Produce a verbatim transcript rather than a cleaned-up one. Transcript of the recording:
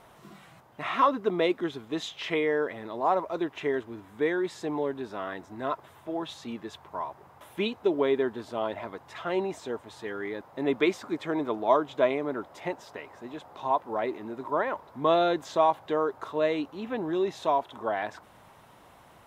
Now, how did the makers of this chair and a lot of other chairs with very similar designs not foresee this problem? Feet, the way they're designed, have a tiny surface area, and they basically turn into large diameter tent stakes. They just pop right into the ground. Mud, soft dirt, clay, even really soft grass